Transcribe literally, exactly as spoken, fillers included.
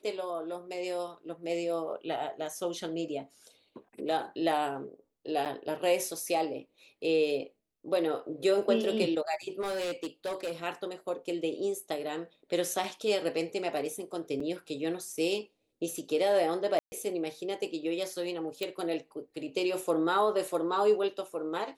Los, los medios, los medios, la, la social media, la, la, la, las redes sociales. Eh, bueno, yo encuentro que el Sí, logaritmo de TikTok es harto mejor que el de Instagram, pero sabes que de repente me aparecen contenidos que yo no sé ni siquiera de dónde aparecen. Imagínate que yo ya soy una mujer con el cu- criterio formado, deformado y vuelto a formar,